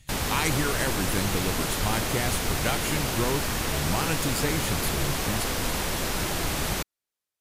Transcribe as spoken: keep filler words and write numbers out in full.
I Hear Everything delivers podcast production, growth, and monetization solutions